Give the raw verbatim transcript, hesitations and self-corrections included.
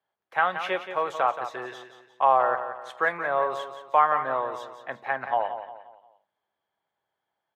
Township post offices are Spring Mills, Farmer Mills, and Penn Hall.